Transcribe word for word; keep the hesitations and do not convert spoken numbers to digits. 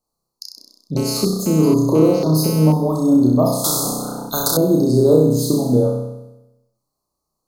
Les structures du collège d'enseignement moyen de Marsousou accueillent des élèves du secondaire.